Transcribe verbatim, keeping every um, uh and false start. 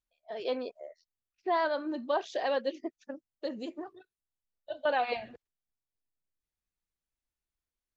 يعني احنا ما بنكبرش ابدا في الحتة دي. نفضل عيال.